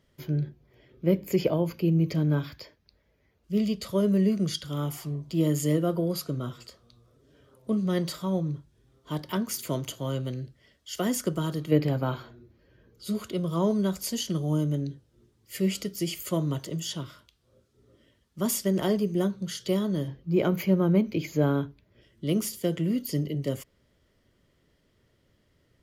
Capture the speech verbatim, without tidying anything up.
Weckt sich auf gen Mitternacht, will die Träume Lügen strafen, die er selber groß gemacht. Und mein Traum hat Angst vorm Träumen, schweißgebadet wird er wach, sucht im Raum nach Zwischenräumen, fürchtet sich vor Matt im Schach. Was, wenn all die blanken Sterne, die am Firmament ich sah, längst verglüht sind in der